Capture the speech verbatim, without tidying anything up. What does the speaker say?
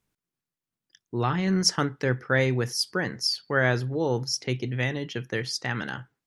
Lions hunt their prey with sprints, whereas wolves take advantage of their stamina.